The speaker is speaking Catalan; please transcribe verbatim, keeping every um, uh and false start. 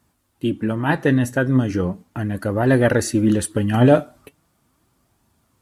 Diplomat en Estat Major en acabar la Guerra Civil espanyola.